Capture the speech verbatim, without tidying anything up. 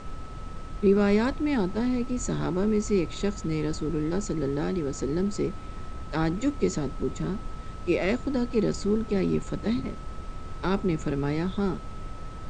روایات میں آتا ہے کہ صحابہ میں سے ایک شخص نے رسول اللہ صلی اللہ علیہ وسلم سے تعجب کے ساتھ پوچھا کہ اے خدا کے رسول، کیا یہ فتح ہے؟ آپ نے فرمایا ہاں۔